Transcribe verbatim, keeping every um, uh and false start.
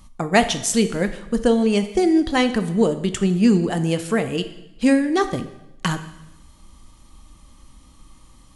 A wretched sleeper, with only a thin plank of wood between you and the affray, hear nothing, at